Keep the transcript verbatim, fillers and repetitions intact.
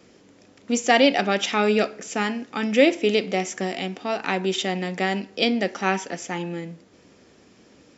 we studied about Chao Yoke San Andre Filipe Desker and Paul Abisheganaden in the class assignment